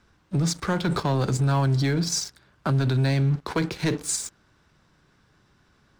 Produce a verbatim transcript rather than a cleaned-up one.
This protocol is now in use under the name Quick Hits.